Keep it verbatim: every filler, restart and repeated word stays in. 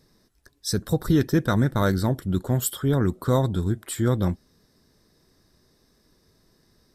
Cette propriété permet par exemple de construire le corps de rupture d'un